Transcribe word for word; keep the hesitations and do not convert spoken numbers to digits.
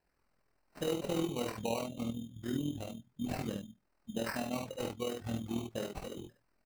Pelkey was born in Birmingham, Michigan, the son of Edward Henry Pelkey.